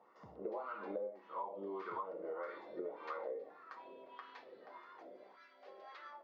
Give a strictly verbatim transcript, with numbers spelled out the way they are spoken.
The one on the left is all blue, the one on the right is black right here.